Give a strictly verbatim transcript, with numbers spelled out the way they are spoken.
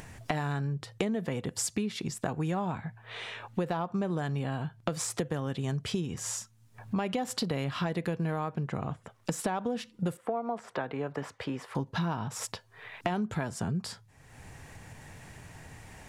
and innovative species that we are, without millennia of stability and peace. My guest today, Heide Gudner Abendroth, established the formal study of this peaceful past and present